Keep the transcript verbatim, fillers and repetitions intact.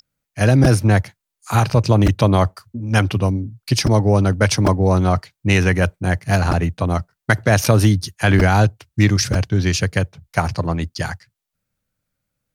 elemeznek, ártatlanítanak, nem tudom, kicsomagolnak, becsomagolnak, nézegetnek, elhárítanak. Meg persze az így előállt vírusfertőzéseket kártalanítják.